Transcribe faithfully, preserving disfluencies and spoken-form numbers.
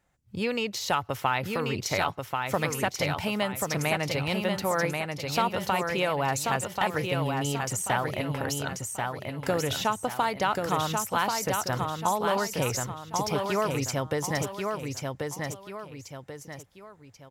You need Shopify for retail. Shopify from for accepting retail. payments from to managing inventory, to managing Shopify inventory, P O S has Shopify everything P O S you need to sell in person. To sell in Go to shopify.com slash system, all lowercase, to take your retail business. Your retail business. Your retail business. Your retail.